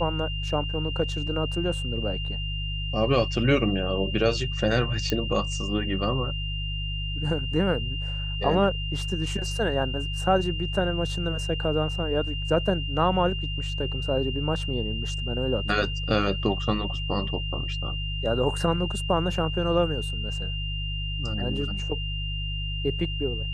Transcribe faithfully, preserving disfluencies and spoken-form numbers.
puanla şampiyonluğu kaçırdığını hatırlıyorsundur belki. Abi hatırlıyorum ya. O birazcık Fenerbahçe'nin bahtsızlığı gibi ama Değil mi? yani Ama işte düşünsene yani sadece bir tane maçında mesela kazansan ya da zaten namağlup gitmişti takım, sadece bir maç mı yenilmişti, ben öyle hatırlıyorum. evet evet doksan dokuz puan toplamıştı abi. Ya doksan dokuz puanla şampiyon olamıyorsun mesela. Aynen Bence öyle. çok epik bir olay.